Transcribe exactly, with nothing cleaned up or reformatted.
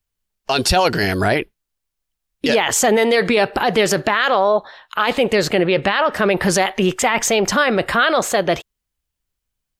On Telegram, right? Yeah. Yes. And then there'd be a, uh, there's a battle. I think there's going to be a battle coming because at the exact same time, McConnell said that